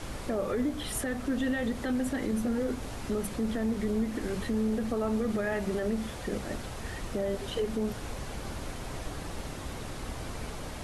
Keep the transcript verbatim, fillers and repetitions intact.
Ya öyle kişisel projeler cidden mesela insanı nasıl diyeyim, kendi günlük rutininde falan böyle bayağı dinamik tutuyor bence. Yani şey bu